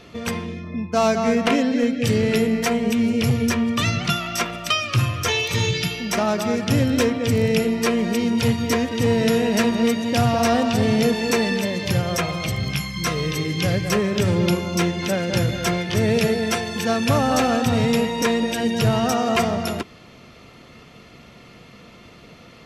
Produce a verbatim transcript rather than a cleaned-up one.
दाग दिल के नहीं, दाग दिल के नहीं मिटते हैं, मिटाने पे न जा। मेरी नजरों की तरफ देख, ज़माने पे न जा।